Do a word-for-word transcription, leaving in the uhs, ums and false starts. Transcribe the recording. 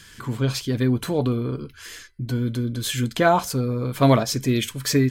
découvrir ce qu'il y avait autour de, de, de, de ce jeu de cartes. Enfin voilà, c'était, je trouve que c'est